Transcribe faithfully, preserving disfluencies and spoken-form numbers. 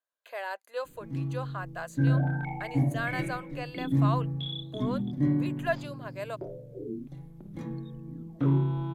खेळांतल्यो फटीच्यो हातासण्यो आनी जाणा जावन केल्ले फाऊल पळोवन विटलो जीव म्हागेलो.